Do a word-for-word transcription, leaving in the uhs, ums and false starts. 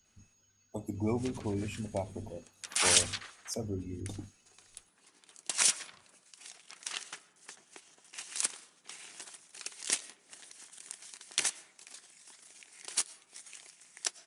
of the Global Coalition of Africa for several years.